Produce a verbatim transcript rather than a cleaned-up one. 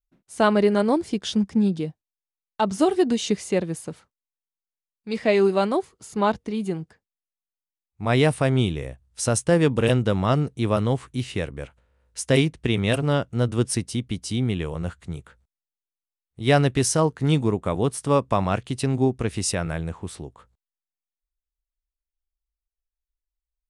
Саммари на нон-фикшн книги. Обзор ведущих сервисов. Михаил Иванов, Smart Reading. Моя фамилия в составе бренда Манн, Иванов и Фербер стоит примерно на двадцати пяти миллионах книг. Я написал книгу руководства по маркетингу профессиональных услуг.